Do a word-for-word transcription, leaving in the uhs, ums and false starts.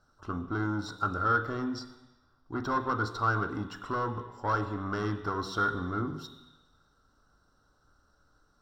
Clon Blues and the Hurricanes. We talk about his time at each club, why he made those certain moves.